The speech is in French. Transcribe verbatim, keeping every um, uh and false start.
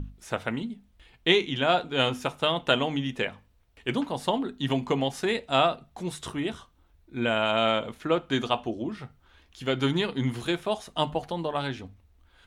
sa famille, et il a un certain talent militaire. Et donc ensemble, ils vont commencer à construire la flotte des drapeaux rouges, qui va devenir une vraie force importante dans la région.